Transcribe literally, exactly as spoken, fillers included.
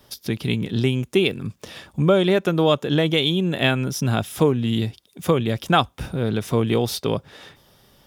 kring LinkedIn. Och möjligheten då att lägga in en sån här följ, följa-knapp eller följ oss då